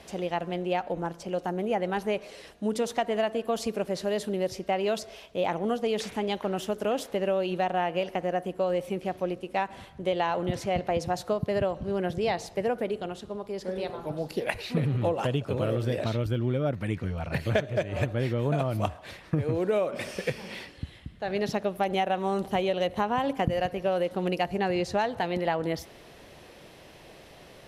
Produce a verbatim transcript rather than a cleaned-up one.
Txeli Garmendia o Marcelo Otamendi, además de muchos catedráticos y profesores universitarios. Eh, algunos de ellos están ya con nosotros. Pedro Ibarra Aguel, catedrático de Ciencia Política de la Universidad del País Vasco. Pedro, muy buenos días. Pedro Perico, no sé cómo quieres que te llamamos. Como quieras. Hola. Perico, para los, de, para los del Boulevard, Perico Ibarra, claro que sí. Perico, Egunon. Egunon. También nos acompaña Ramón Zayol Guezábal, catedrático de Comunicación Audiovisual, también de la Universidad.